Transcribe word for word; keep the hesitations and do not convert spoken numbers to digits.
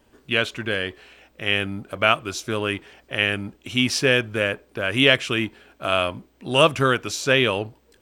yesterday and about this filly, and he said that uh, he actually um, loved her at the sale